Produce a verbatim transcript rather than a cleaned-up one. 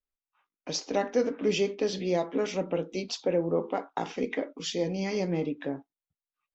Es tracta de projectes viables repartits per Europa, Àfrica, Oceania i Amèrica.